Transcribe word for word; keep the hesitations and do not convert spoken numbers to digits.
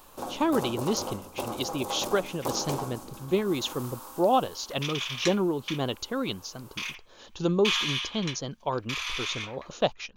Charity in this connection is the expression of a sentiment that varies from the broadest and most general humanitarian sentiment to the most intense and ardent personal affection.